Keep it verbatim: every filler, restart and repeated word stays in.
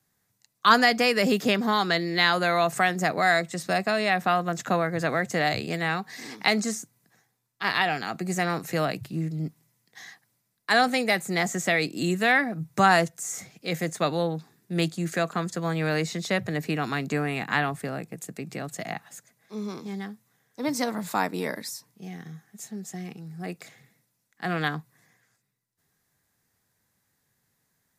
on that day that he came home and now they're all friends at work, just be like, oh, yeah, I followed a bunch of coworkers at work today, you know? And just, I, I don't know, because I don't feel like you, I don't think that's necessary either, but if it's what will make you feel comfortable in your relationship and if you don't mind doing it, I don't feel like it's a big deal to ask, mm-hmm. you know? They've been together for five years. Yeah, that's what I'm saying. Like, I don't know.